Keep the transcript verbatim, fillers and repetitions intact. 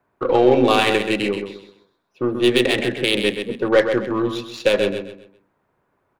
her own line of videos through Vivid Entertainment with director Bruce Seven.